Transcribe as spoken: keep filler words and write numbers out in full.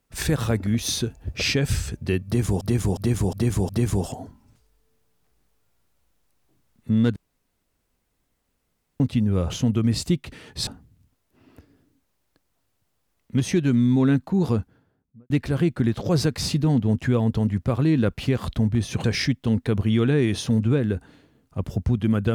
Ferragus, chef des dévor, dévor, dévor, dévor, dévorants. Madame continua son domestique. Monsieur de Maulincour m'a déclaré que les trois accidents dont tu as entendu parler, la pierre tombée sur ta chute en cabriolet et son duel à propos de madame